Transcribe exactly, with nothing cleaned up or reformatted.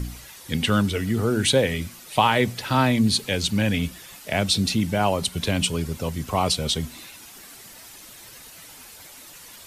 in terms of, you heard her say, five times as many absentee ballots potentially that they'll be processing.